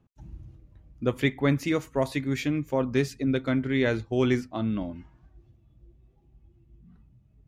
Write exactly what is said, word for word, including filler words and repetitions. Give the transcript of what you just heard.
The frequency of prosecution for this in the country as whole is unknown.